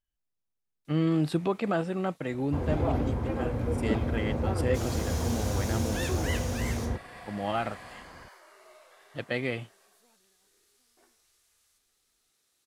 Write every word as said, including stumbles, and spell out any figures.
Mm, supongo que me va a hacer una pregunta muy típica, si el reggaetón se debe considerar como buena música, como arte. Le pegué.